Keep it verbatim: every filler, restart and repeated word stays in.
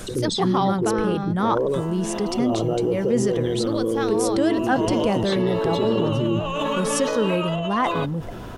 Monks paid not the least attention to their visitors, but stood up together in a double line, vociferating Latin with